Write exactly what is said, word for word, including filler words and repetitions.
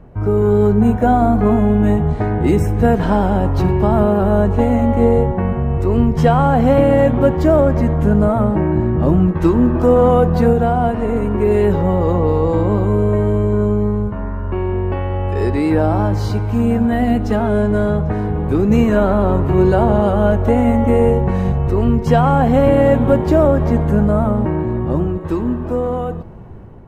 को निगाहों में इस तरह छुपा लेंगे, तुम चाहे बचो जितना हम तुमको चुरा लेंगे हो। तेरी आशिकी में जाना दुनिया भुला देंगे, तुम चाहे बचो जितना हम तुमको